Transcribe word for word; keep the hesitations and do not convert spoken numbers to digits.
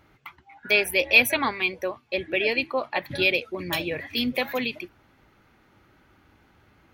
Desde ese momento, el periódico adquiere un mayor tinte político.